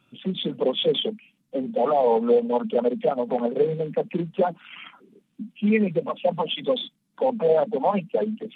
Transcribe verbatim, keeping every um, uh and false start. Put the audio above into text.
difícil proceso entablado los norteamericanos con el régimen castrista tiene que pasar por situaciones europeas como esta y que